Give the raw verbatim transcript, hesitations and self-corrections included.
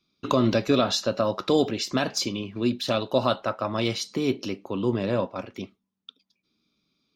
Piirkonda külastada oktoobrist märtsini võib seal kohata ka majesteetliku lumeleopardi.